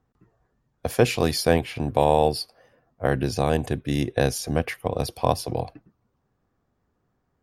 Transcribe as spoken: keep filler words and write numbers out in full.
Officially sanctioned balls are designed to be as symmetrical as possible.